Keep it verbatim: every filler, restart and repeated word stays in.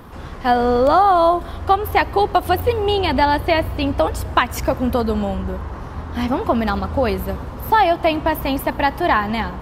Hello! Como se a culpa fosse minha dela ser assim, tão antipática com todo mundo. Ai, vamos combinar uma coisa? Só eu tenho paciência pra aturar, né?